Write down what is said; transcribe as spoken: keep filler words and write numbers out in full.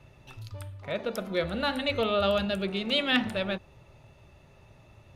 Kayak tetap gue menang ini kalau lawannya begini mah, temen.